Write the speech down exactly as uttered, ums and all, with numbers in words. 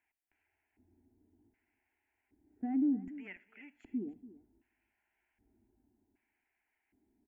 Салют, Сбер, включи.